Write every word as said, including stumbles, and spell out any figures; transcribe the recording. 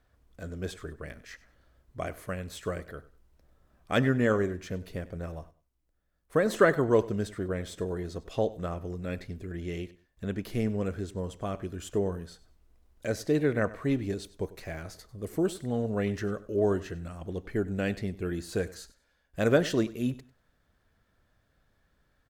and the Mystery Ranch by Fran Stryker. I'm your narrator, Jim Campanella. Fran Stryker wrote The Mystery Ranch story as a pulp novel in nineteen thirty-eight, and it became one of his most popular stories. As stated in our previous bookcast, the first Lone Ranger origin novel appeared in nineteen thirty-six, and eventually eight